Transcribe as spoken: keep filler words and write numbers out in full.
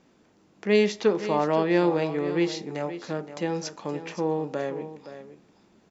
Please look for Royal when you reach Narcotics Control Bureau